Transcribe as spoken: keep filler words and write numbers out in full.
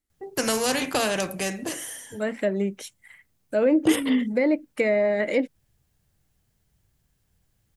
تنوري القاهرة بجد. الله يخليكي. طب انتي بالنسبة لك آه، ايه